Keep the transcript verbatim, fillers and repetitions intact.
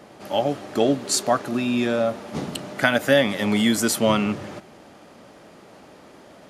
all gold sparkly uh, kind of thing, and we use this one